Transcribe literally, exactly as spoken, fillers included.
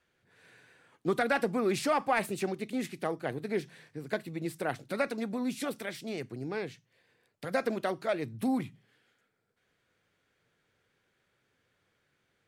Но тогда-то было еще опаснее, чем эти книжки толкать. Вот ты говоришь, как тебе не страшно? Тогда-то мне было еще страшнее, понимаешь? Тогда-то мы толкали дурь.